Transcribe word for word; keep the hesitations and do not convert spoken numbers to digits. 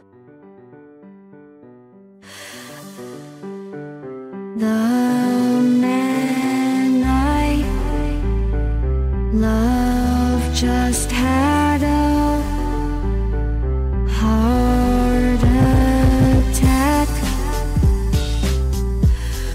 Lone and I, love just had a heart attack.